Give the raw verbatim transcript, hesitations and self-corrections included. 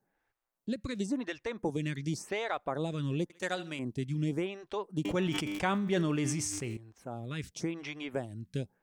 Le previsioni del tempo venerdì sera parlavano letteralmente di un evento di quelli che cambiano l'esistenza, life-changing event,